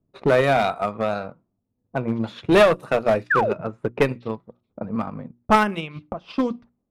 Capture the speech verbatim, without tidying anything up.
אשליה, אבל אני משלה אותך רייפר, אז זה כן טוב, אני מאמין. פנים, פשוט